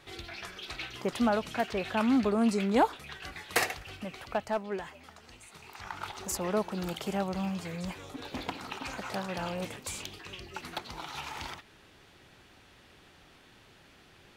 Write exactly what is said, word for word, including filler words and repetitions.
tetumala okukateekamu bulungi nnyo ne tukatabula kasobole okunyikira bulungi nnyo katabula wee tuti